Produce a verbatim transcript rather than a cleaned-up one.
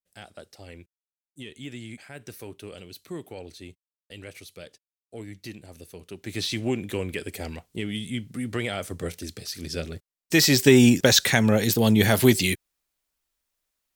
at that time. Yeah, either you had the photo and it was poor quality in retrospect, or you didn't have the photo because she wouldn't go and get the camera. You know, you, you bring it out for birthdays, basically, sadly. This is the best camera, is the one you have with you?